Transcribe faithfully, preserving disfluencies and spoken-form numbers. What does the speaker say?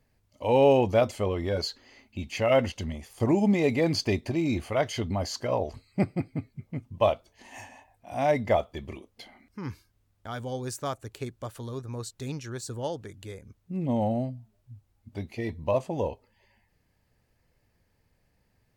Oh, that fellow, yes. He charged me, threw me against a tree, fractured my skull. But I got the brute. Hmm. I've always thought the Cape buffalo the most dangerous of all big game. No, the Cape buffalo.